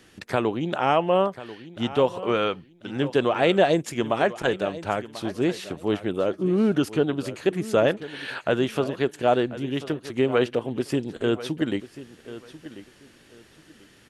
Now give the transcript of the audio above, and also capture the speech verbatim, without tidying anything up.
kalorienarmer, jedoch äh, nimmt er nur eine einzige Mahlzeit am Tag zu sich, wo ich mir sage, uh, das könnte ein bisschen kritisch sein. Also ich versuche jetzt gerade in die Richtung zu gehen, weil ich doch ein bisschen äh, zugelegt